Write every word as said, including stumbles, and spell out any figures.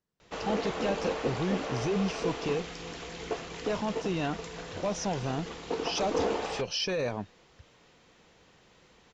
trente-quatre rue Zélie Fauquet, quarante et un, trois cent vingt, Châtres-sur-Cher.